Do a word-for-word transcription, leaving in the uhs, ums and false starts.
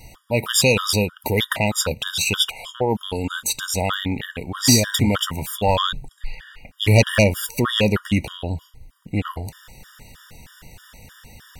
like I said, it's a great concept. It's just horrible in its design. It was yeah. too much of a flaw. You had to have three other people, you know,